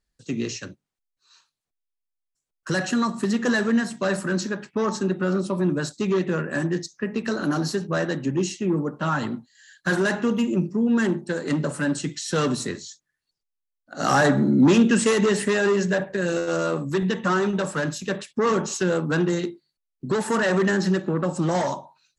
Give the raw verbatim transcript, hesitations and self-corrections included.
investigation. Collection of physical evidence by forensic experts in the presence of investigator and its critical analysis by the judiciary over time has led to the improvement in the forensic services. I mean to say this here is that uh, with the time, the forensic experts, uh, when they go for evidence in a court of law,